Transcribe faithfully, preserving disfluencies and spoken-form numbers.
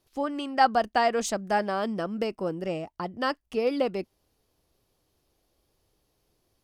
ಫೋನ್ನಿಂದ ಬರ್ತಾ ಇರೋ ಶಬ್ದನ ನಂಬ್ಬೇಕು ಅಂದ್ರೆ ಅದ್ನ ಕೇಳ್ಲೇಬೇಕು.